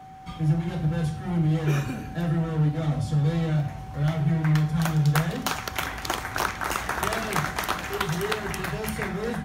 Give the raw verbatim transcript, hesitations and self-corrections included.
is that we got the best crew in the air everywhere we go. So they uh, are out here in the time of the day. Yeah, it was weird. They both said, "Where's